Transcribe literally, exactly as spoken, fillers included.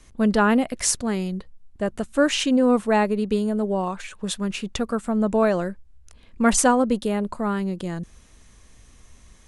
When Dinah explained that the first she knew of Raggedy being in the wash was when she took her from the boiler, Marcella began crying again.